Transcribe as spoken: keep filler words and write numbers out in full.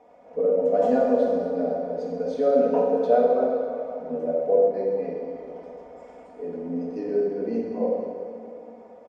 por acompañarnos en la presentación, en esta charla, en el aporte que el Ministerio de Turismo